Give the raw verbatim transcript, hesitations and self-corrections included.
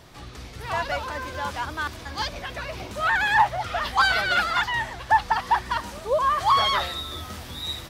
加肥快啲就減啊！我一條腿，哇！哇！哇！